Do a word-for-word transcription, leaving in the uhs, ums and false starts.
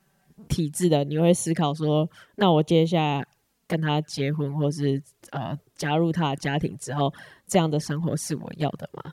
体制的，你会思考说，那我接下来跟他结婚，或是呃加入他的家庭之后，这样的生活是我要的吗？